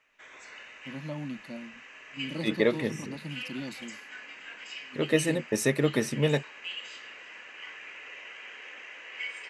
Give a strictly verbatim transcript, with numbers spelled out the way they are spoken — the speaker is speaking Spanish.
Pero es la única. El Sí, resto creo todos que son sí. personajes misteriosos. Creo que es N P C, creo que sí me la